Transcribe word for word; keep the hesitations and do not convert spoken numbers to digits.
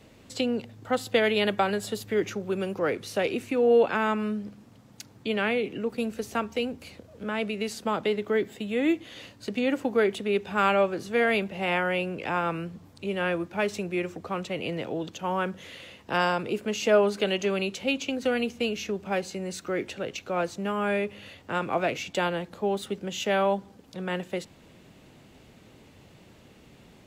Prosperity and abundance for spiritual women groups. So if you're, um, you know, looking for something, maybe this might be the group for you. It's a beautiful group to be a part of. It's very empowering. Um, you know, we're posting beautiful content in there all the time. Um, if Michelle's going to do any teachings or anything, she'll post in this group to let you guys know. Um, I've actually done a course with Michelle and manifest.